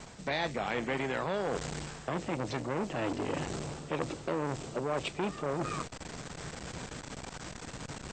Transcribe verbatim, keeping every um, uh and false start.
bad guy invading their home. I think it's a great idea. It'll, it'll watch people